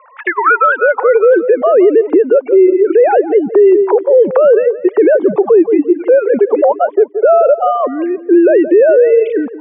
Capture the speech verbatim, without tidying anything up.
Te voy entiendo aquí, realmente, como un padre, se me hace un poco difícil verme cómo aceptar la idea de